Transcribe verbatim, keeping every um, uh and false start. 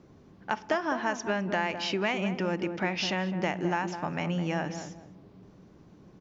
After her husband died, she went into a depression that lasted for many years.